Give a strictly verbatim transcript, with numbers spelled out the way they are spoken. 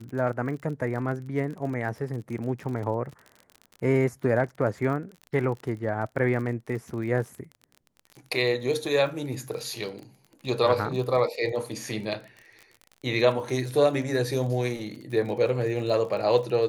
la verdad me encantaría más bien, o me hace sentir mucho mejor eh, estudiar actuación que lo que ya previamente estudiaste. Que yo estudié administración, yo trabajé, Ajá. yo trabajé en oficina y digamos que toda mi vida ha sido muy de moverme de un lado para otro,